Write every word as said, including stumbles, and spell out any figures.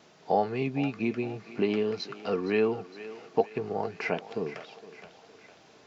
Or maybe giving players a real Pokemon tracker.